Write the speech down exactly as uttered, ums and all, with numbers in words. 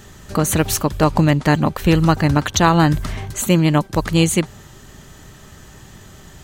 srpskog dokumentarnog filma Kajmakčalan, snimljenog po knjizi